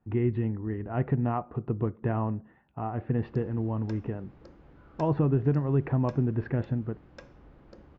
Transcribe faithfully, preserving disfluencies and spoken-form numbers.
engaging read. I could not put the book down. Uh, I finished it in one weekend. Also, this didn't really come up in the discussion, but